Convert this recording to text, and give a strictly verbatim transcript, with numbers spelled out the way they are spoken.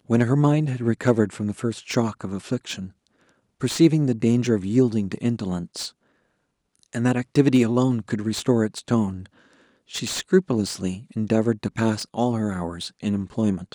When her mind had recovered from the first shock of affliction, perceiving the danger of yielding to indolence, and that activity alone could restore its tone, she scrupulously endeavored to pass all her hours in employment.